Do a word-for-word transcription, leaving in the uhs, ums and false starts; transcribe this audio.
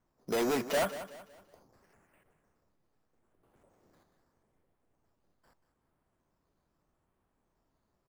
네 글자?